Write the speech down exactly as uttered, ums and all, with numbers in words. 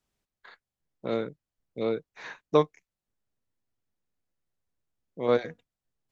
Ouais, ouais. Donc, ouais.